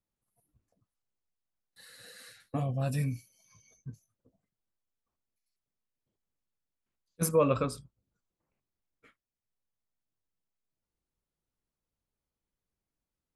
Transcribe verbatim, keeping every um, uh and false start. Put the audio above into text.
اه وبعدين. كسب ولا خسر؟